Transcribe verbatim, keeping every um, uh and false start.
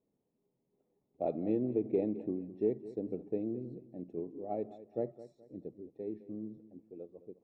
But men began to reject simple things and to write tracts, interpretations, and philosophical